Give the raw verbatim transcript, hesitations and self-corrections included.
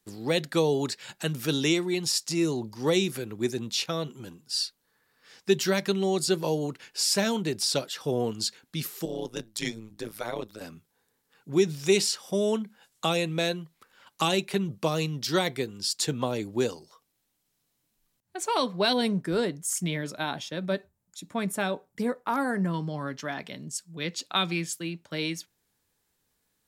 red gold and Valyrian steel graven with enchantments. The dragon lords of old sounded such horns before the doom devoured them. With this horn, Iron Men, I can bind dragons to my will. That's all well and good, sneers Asha, but she points out there are no more dragons, which obviously plays